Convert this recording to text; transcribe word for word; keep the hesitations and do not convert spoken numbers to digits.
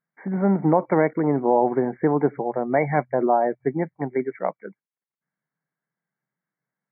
citizens not directly involved in a civil disorder may have their lives significantly disrupted.